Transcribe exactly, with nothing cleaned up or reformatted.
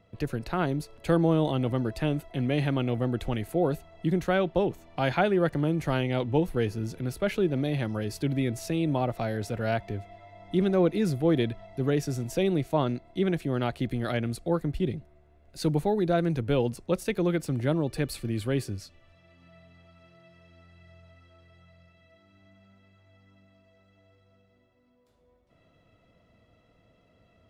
at different times, Turmoil on November tenth and Mayhem on November twenty-fourth, you can try out both. I highly recommend trying out both races, and especially the Mayhem race due to the insane modifiers that are active. Even though it is voided, the race is insanely fun, even if you are not keeping your items or competing. So before we dive into builds, let's take a look at some general tips for these races.